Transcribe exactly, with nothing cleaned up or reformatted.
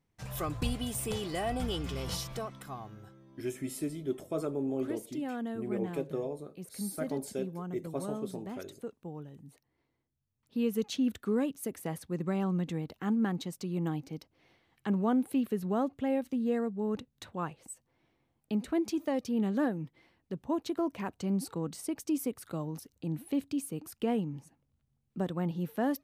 From b b c learning english dot com. Je suis saisi de trois amendements identiques, numéro quatorze, cinquante-sept et trois cent soixante-treize. He has achieved great success with Real Madrid and Manchester United and won FIFA's World Player of the Year award twice. In twenty thirteen alone, the Portugal captain scored sixty-six goals in fifty-six games. But when he first